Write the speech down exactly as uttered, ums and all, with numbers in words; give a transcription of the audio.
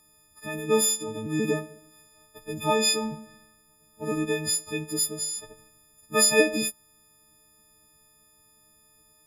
Wieder Enttäuschung, oder du denkst, bringt es was? Was hält dich